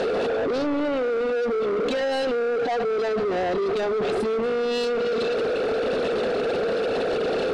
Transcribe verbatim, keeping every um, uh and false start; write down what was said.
إنهم كانوا قبل ذلك محسنين